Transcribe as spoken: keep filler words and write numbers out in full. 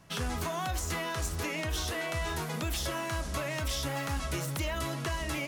Вовсе остывшие, бывшая, бывшая, везде удали.